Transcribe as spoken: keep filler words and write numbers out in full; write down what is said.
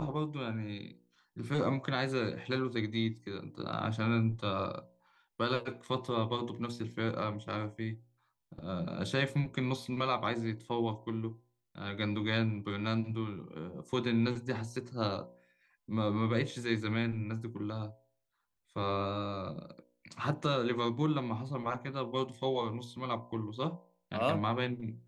برضه يعني الفرقة ممكن عايزة إحلال وتجديد كده، أنت عشان أنت بقالك فترة برضه بنفس الفرقة مش عارف إيه. آه، شايف ممكن نص الملعب عايز يتفور كله. آه، جندوجان، برناندو، آه، فودن، الناس دي حسيتها ما ما بقتش زي زمان الناس دي كلها. ف حتى ليفربول لما حصل معاه كده برضه فور نص الملعب كله صح؟ يعني كان اه، معاه باين